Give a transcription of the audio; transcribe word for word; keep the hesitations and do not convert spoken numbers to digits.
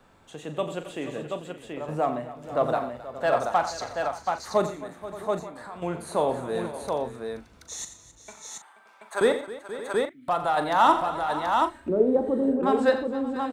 Muszę się dobrze przyjrzeć, dobrze przyjrzeć. Sprawdzamy. Dobra, teraz patrzcie, teraz patrzcie. Wchodzimy, wchodzimy. Hamulcowy, hamulcowy. Tryb, tryb, badania, badania. No i ja podejrzewam, że...